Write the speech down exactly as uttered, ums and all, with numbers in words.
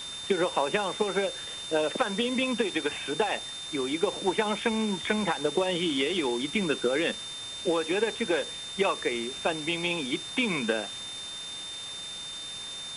就是好像说是，呃，范冰冰对这个时代有一个互相生生产的关系，也有一定的责任。我觉得这个要给范冰冰一定的